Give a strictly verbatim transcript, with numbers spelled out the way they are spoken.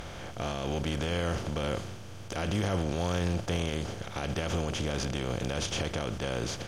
uh, will be there. But I do have one thing I definitely want you guys to do, and that's check out Dez.